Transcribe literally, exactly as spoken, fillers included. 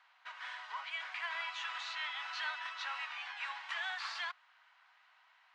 我偏开出现，让超越平庸的笑。